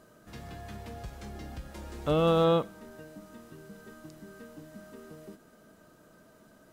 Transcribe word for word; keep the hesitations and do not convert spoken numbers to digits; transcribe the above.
Äh...